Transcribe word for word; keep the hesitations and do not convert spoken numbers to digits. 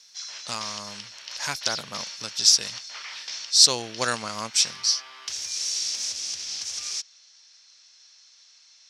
um, half that amount, let's just say. So what are my options?